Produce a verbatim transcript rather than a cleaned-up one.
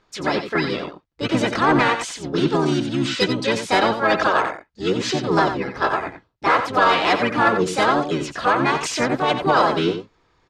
It's right for you. Because at CarMax, we believe you shouldn't just settle for a car. You should love your car. That's why every car we sell is CarMax certified quality,